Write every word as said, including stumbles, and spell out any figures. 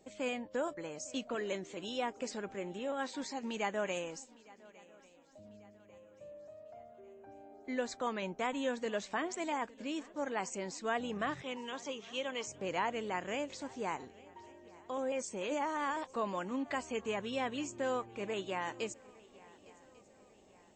en dobles, y con lencería que sorprendió a sus admiradores. Los comentarios de los fans de la actriz por la sensual imagen no se hicieron esperar en la red social. O sea, como nunca se te había visto, qué bella es.